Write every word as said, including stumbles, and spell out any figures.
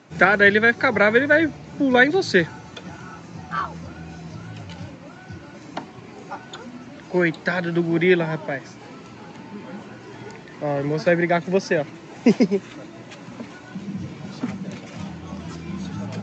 Tá, daí ele vai ficar bravo, ele vai pular em você. Coitado do gorila, rapaz. Ó, o moço vai brigar com você, ó.